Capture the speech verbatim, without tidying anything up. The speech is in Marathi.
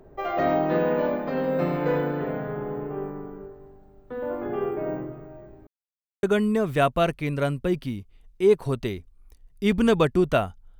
अग्रगण्य व्यापार केंद्रांपैकी एक होते इब्न बटूता